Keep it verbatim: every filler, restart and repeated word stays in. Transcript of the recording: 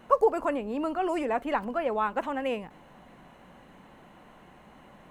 ก็กูเป็นคนอย่างนี้มึงก็รู้อยู่แล้วทีหลังมึงก็อย่าวางก็เท่านั้นเองอะ